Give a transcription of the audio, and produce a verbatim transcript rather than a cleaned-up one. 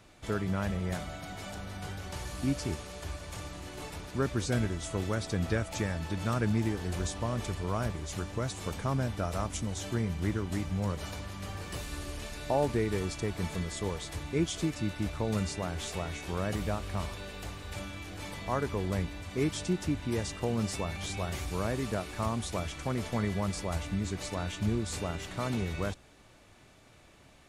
thirty-nine A M E T Representatives for West and Def Jam did not immediately respond to Variety's request for comment. Optional screen reader, read more about. All data is taken from the source, h t t p colon slash slash variety dot com. Article link, h t t p s colon slash slash variety dot com slash twenty twenty-one slash music slash news slash Kanye West.